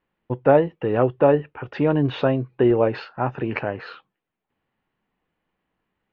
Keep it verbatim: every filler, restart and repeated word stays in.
Blodau, deuawdau, partïon unsain, deulais a thri llais.